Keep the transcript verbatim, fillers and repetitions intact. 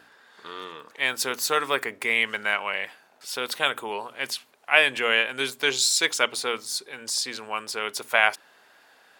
Mm. And so it's sort of like a game in that way. So it's kind of cool. It's I enjoy it. And there's there's six episodes in season one, so it's a fast.